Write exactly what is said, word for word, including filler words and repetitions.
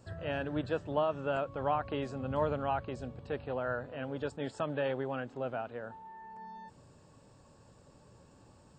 And we just love the, the Rockies and the Northern Rockies in particular, and we just knew someday we wanted to live out here.